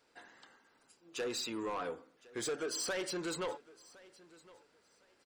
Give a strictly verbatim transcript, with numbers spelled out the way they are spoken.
J C Ryle, who said that Satan does not